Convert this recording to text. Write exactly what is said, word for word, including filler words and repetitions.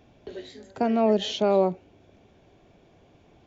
канал решала